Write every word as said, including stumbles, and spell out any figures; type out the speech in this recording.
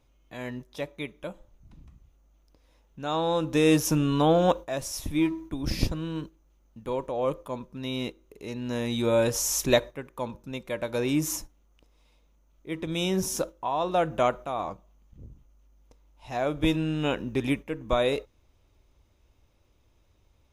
and check it. Now there is no S V tuition dot org company in your selected company categories. It means all the data have been deleted by